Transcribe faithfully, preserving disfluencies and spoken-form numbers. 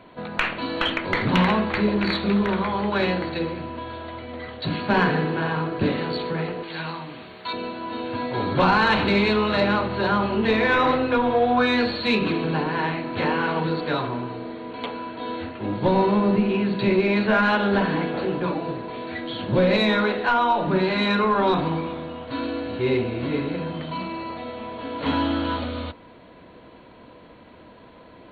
Walked into school on Wednesday to find my best friend gone. Why he left, I'll never know. It seemed like I was gone. One of these days I'd like to know just where it all went wrong. Yeah.